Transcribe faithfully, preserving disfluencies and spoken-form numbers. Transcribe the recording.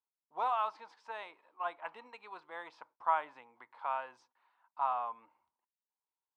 Well, I was just gonna say, like, I didn't think it was very surprising because, um,